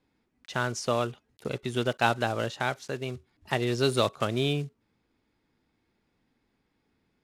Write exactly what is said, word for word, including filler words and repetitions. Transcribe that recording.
چند سال تو اپیزود قبل دربارش حرف زدیم. علیرضا زاکانی